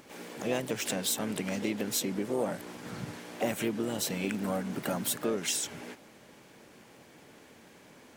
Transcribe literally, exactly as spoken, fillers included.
I understand something I didn't see before. Every blessing ignored becomes a curse.